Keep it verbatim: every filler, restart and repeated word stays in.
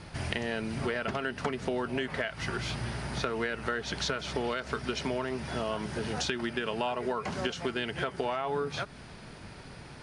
and we had one hundred twenty-four new captures. So we had a very successful effort this morning. Um, as you can see, we did a lot of work just within a couple hours. Yep.